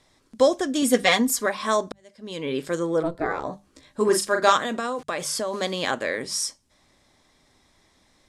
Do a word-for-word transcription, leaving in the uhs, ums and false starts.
Both of these events were held by the community for the little girl, who was forgotten about by so many others.